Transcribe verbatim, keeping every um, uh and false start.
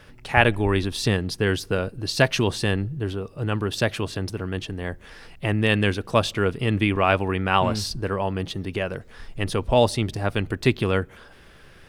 categories of sins. There's the the sexual sin. There's a, a number of sexual sins that are mentioned there. And then there's a cluster of envy, rivalry, malice mm. that are all mentioned together. And so Paul seems to have in particular